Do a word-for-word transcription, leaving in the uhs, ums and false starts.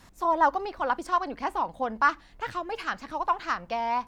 โซนเราก็มีคนรับผิดชอบกันอยู่แค่สองคนปะถ้าเขาไม่ถามฉันเขาก็ต้องถามแก